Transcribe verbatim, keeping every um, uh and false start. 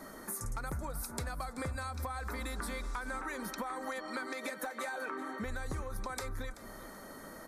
And a puss in a bag, me not fall for the chick. And a rims pan whip, make me get a gal. Me not use money clip.